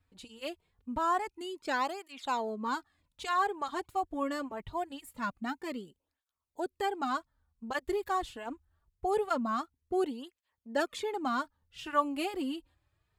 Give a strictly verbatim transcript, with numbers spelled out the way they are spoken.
જીએ ભારતની ચારે દિશાઓમાં ચાર મહત્ત્વપૂર્ણ મઠોની સ્થાપના કરી. ઉત્તરમાં બદ્રિકાશ્રમ, પૂર્વમાં પુરી, દક્ષિણમાં શૃંગેરી,